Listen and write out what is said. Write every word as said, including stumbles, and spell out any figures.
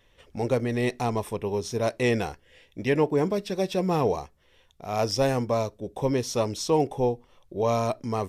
monga mene amafotokozera ena. Ndiyeno kuyamba chaka chamawa azayamba kukhomesa msonkho wa ma